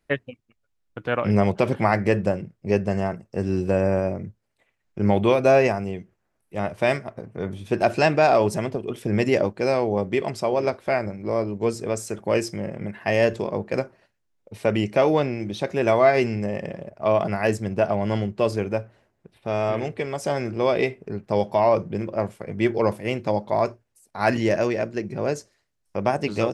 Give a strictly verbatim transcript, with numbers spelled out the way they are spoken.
انت ايه انا رايك؟ متفق معاك جدا جدا، يعني ال- الموضوع ده يعني يعني فاهم. في الافلام بقى، او زي ما انت بتقول في الميديا او كده، هو بيبقى مصور لك فعلا اللي هو الجزء بس الكويس م- من حياته او كده. فبيكون بشكل لاواعي ان اه انا عايز من ده او انا منتظر ده. مم. فممكن مثلا اللي هو ايه التوقعات، بنبقى رف... بيبقوا رافعين توقعات عالية قوي قبل الجواز. فبعد الجواز بالظبط.